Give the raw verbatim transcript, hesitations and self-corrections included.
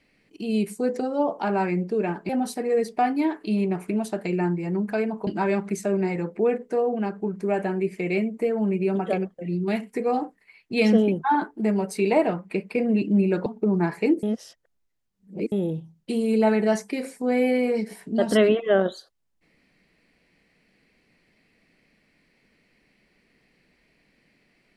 y fue todo a la aventura. Habíamos salido de España y nos fuimos a Tailandia. Nunca habíamos, habíamos pisado un aeropuerto, una cultura tan diferente, un idioma que no es el nuestro, y Sí, encima de mochileros, que es que ni, ni lo compro en una agencia. es. ¿Veis? Sí. Y la verdad es que fue, Qué no sé, atrevidos.